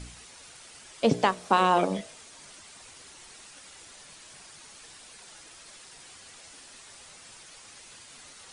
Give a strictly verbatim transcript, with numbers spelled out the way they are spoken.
Estafado.